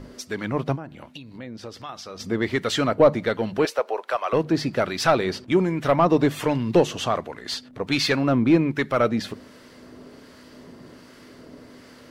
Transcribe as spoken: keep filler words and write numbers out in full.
de menor tamaño, inmensas masas de vegetación acuática compuesta por camalotes y carrizales y un entramado de frondosos árboles propician un ambiente para disfrutar.